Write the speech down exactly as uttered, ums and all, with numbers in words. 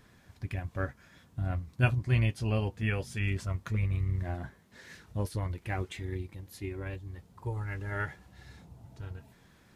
the camper. Um, definitely needs a little T L C, some cleaning. Uh, also on the couch here, you can see right in the corner there.